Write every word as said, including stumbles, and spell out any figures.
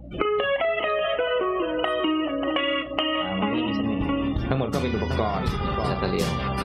ทั้งหมดก็เป็นอุปกรณ์แบตเตอรี่